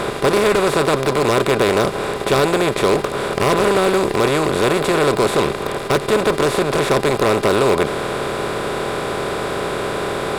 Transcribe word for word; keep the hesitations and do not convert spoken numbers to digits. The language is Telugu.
పదిహేడవ శతాబ్దపు మార్కెట్ అయిన చాందినీ చౌక్ ఆభరణాలు మరియు జరీ చీరల కోసం అత్యంత ప్రసిద్ధ షాపింగ్ ప్రాంతాల్లో ఒకటి.